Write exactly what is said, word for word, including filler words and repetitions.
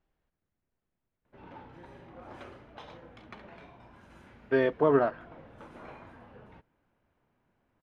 De Puebla.